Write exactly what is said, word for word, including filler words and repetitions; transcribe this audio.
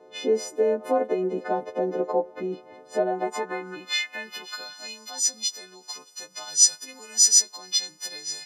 Este foarte indicat pentru copii să le învețe de mici, pentru că îi învață niște lucruri de bază. Primul rând să se concentreze.